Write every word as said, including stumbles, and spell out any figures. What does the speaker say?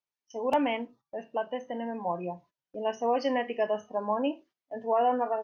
Segurament, les plantes tenen memòria, i en la seua genètica d'estramoni ens guarda una rancor.